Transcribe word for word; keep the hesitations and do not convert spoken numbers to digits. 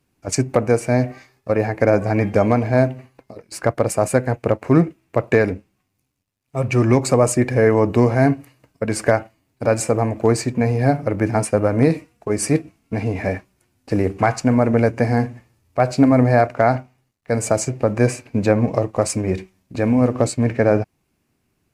शासित प्रदेश है और यहाँ की राजधानी दमन है और इसका प्रशासक है प्रफुल्ल पटेल। और जो लोकसभा सीट है वो दो है और इसका राज्यसभा में कोई सीट नहीं है और विधानसभा में कोई सीट नहीं है। चलिए पाँच नंबर में लेते हैं। पाँच नंबर में है आपका केंद्र शासित प्रदेश जम्मू और कश्मीर। जम्मू और कश्मीर के राजधानी